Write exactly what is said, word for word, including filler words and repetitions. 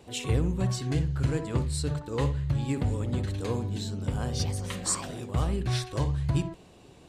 Чем во тьме крадется кто, его никто не знает. Скрывает что и